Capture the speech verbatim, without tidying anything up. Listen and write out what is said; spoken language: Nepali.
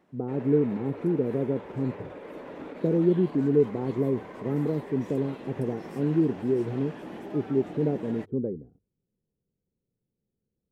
बाघले मासु र रगत खान्छ, तर यदि तिमीले बाघलाई राम्रा सुन्तला अथवा अंगुर दियौ भने उसले छुँदा पनि छुँदैन।